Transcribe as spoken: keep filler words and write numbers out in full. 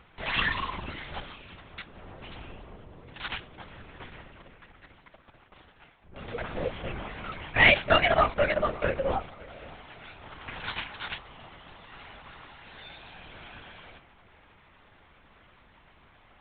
Right, go get the box, go get the box, go get the box.